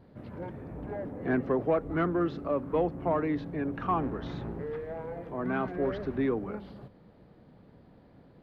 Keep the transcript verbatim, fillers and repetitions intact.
and for what members of both parties in Congress are now forced to deal with.